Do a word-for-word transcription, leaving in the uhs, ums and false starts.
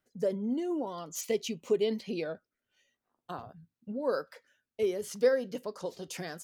the nuance that you put into your uh, work is very difficult to translate.